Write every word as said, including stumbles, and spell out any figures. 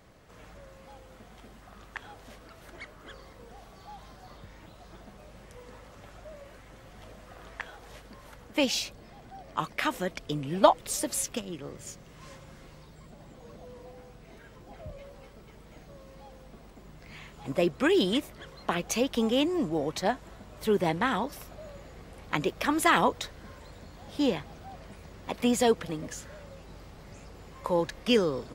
Fish are covered in lots of scales. And they breathe by taking in water through their mouth, and it comes out here at these openings called gills.